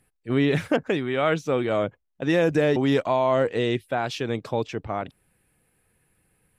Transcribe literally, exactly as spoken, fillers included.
We we are still going. At the end of the day, we are a fashion and culture podcast.